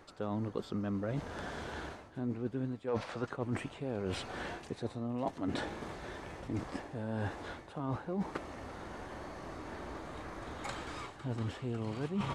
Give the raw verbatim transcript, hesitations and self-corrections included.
stone, I've got some membrane, and we're doing the job for the Coventry carers. It's at an allotment in uh, Tile Hill. Adam's here already.